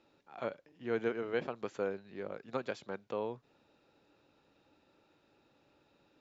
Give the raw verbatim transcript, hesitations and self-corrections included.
uh you're the you're a very fun person you're you're not judgemental